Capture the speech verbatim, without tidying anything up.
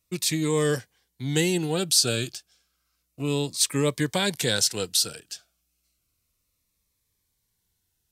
to your main website will screw up your podcast website.